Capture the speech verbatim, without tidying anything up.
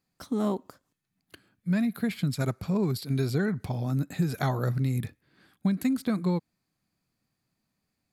cloak. Many Christians had opposed and deserted Paul in his hour of need. When things don't go